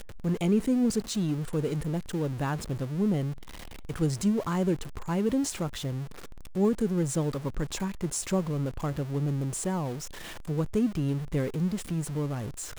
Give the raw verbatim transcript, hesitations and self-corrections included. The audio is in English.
when anything was achieved for the intellectual advancement of women, it was due either to private instruction or to the result of a protracted struggle on the part of women themselves for what they deemed their indefeasible rights.